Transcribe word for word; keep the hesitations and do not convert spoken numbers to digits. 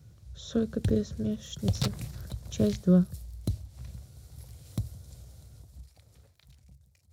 сойка пересмешница часть два